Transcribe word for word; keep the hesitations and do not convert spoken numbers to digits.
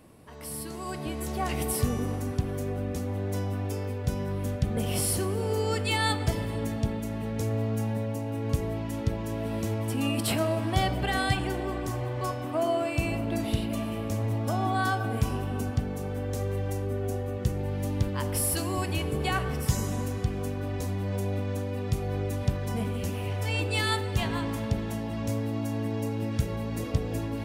Ak súdiť ťa chcú, nech súdia tí, čo neprajú pokoj v duši hlavy. Ak súdiť ťa chcú, nech vinia mňa.